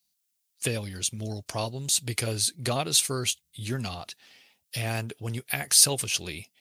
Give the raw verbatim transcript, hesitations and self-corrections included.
failures, moral problems, because God is first, you're not. And when you act selfishly,